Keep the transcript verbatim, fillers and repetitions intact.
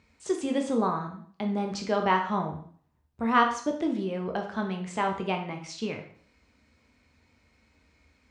to see the salon and then to go back home, perhaps with the view of coming south again next year.